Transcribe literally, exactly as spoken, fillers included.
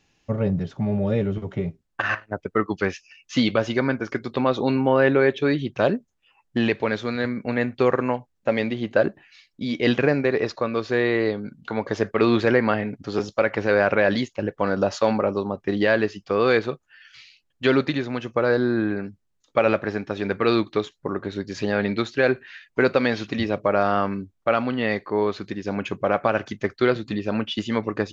los renders como modelos o qué. Ah, no te preocupes. Sí, básicamente es que tú tomas un modelo hecho digital, le pones un, en- un entorno también digital y el render es cuando se, como que se produce la imagen. Entonces, para que se vea realista, le pones las sombras, los materiales y todo eso. Yo lo utilizo mucho para el, para la presentación de productos, por lo que soy diseñador industrial, pero también se utiliza para, mm, para muñecos, se utiliza mucho para, para arquitectura, se utiliza muchísimo porque así